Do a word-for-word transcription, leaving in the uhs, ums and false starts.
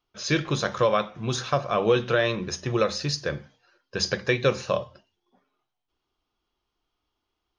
A circus acrobat must have a well-trained vestibular system, the spectator thought.